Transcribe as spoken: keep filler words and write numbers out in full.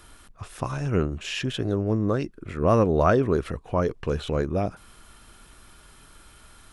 A fire and shooting in one night is rather lively for a quiet place like that.